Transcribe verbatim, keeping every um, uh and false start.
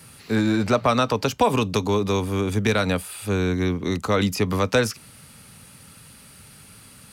Dla pana to też powrót do, do wybierania w Koalicji Obywatelskiej.